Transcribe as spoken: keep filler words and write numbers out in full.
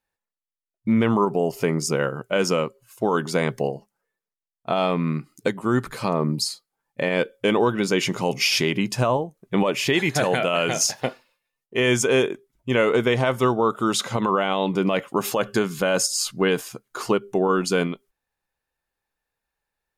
memorable things there. As a, for example, um, a group comes at an organization called ShadyTel, and what ShadyTel does is it, you know, they have their workers come around in like reflective vests with clipboards and